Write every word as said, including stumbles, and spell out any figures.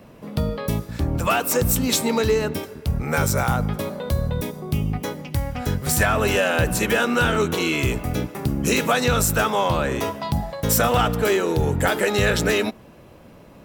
Двадцать с лишним лет назад взял я тебя на руки и понес домой, сладкую, как нежный